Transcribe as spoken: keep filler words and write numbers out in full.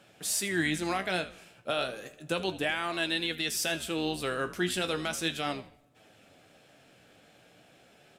series, and we're not going to uh, double down on any of the essentials or, or preach another message on